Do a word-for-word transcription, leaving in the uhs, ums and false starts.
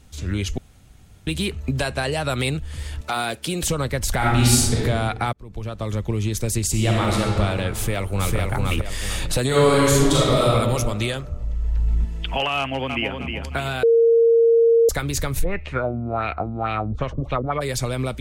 Lluís expliqui detalladament uh, quins són aquests canvis que ha proposat els ecologistes i si hi ha marge per fer algun altre canvi. Senyor Palamós, bon dia. Hola, molt bon dia. Bon dia. Uh, els canvis que han fet, uh, uh, uh, us contava, ja salvem la